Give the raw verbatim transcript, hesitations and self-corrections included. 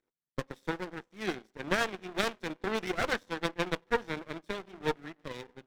But the servant refused, and then he went and threw the other servant in the prison until he would repay the